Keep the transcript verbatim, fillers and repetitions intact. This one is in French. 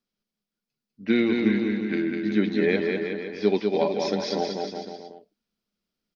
deux rue de Billonnière, zéro trois, cinq cents